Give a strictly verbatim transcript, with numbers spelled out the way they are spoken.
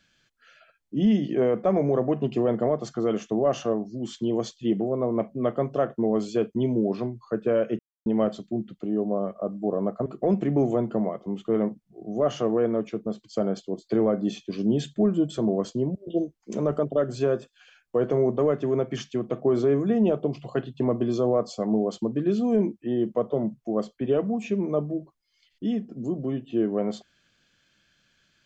И э, там ему работники военкомата сказали, что ваша вуз не востребована, на, на контракт мы вас взять не можем, хотя эти занимаются пункты приема отбора. На кон... Он прибыл в военкомат. Ему сказали, ваша военно-учетная специальность, вот стрела десять уже не используется, мы вас не можем на контракт взять. Поэтому давайте вы напишите вот такое заявление о том, что хотите мобилизоваться, мы вас мобилизуем, и потом вас переобучим на БУК, и вы будете военнослужащим.